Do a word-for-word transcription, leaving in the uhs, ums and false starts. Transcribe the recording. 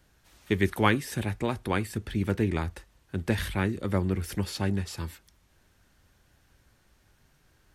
Fe fydd gwaith yr adeiladwaith y prif adeilad yn dechrau o fewn yr wythnosau nesaf.